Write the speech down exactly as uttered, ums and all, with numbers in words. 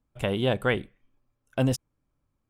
Okay, yeah, great. And this